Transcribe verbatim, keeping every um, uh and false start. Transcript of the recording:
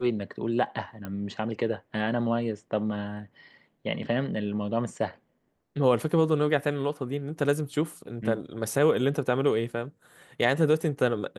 إنك تقول لأ أنا مش هاعمل كده، أنا مميز، طب ما يعني فاهم الموضوع مش سهل. هو الفكره برضه نرجع تاني للنقطه دي، ان انت لازم تشوف انت مم. المساوئ اللي انت بتعمله ايه، فاهم؟ يعني انت دلوقتي انت لما-